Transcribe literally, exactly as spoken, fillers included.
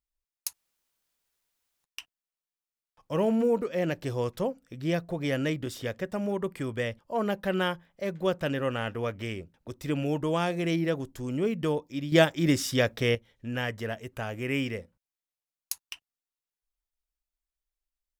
Oro mundu ena kihoto gia kugia na indo ciake ta mundu kiumbe ona kana egwataniro na andu angi. Gutire mundu wagiriire gutunywo indo iria iri ciake na njira itagiriire.